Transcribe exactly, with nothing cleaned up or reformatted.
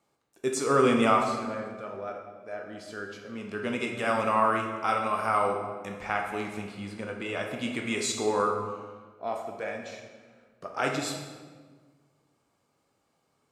it's early in the offseason. I haven't done a lot of that research. I mean, they're going to get Gallinari. I don't know how impactful you think he's going to be. I think he could be a scorer off the bench. But I just...